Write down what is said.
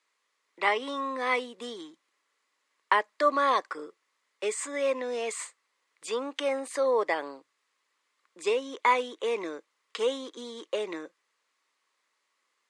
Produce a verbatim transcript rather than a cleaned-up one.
ライン アイディー アットマーク エスエヌエス 人権相談 ジェイアイエヌケーイーエヌ